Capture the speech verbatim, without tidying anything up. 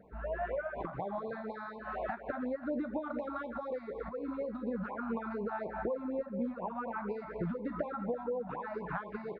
কথা বলে না। একটা মেয়ে যদি পর্দা না করে, ওই মেয়ে যদি জাহান্নামে যায়, ওই মেয়ের বিয়ে হওয়ার আগে যদি তার বড় ভাই থাকে,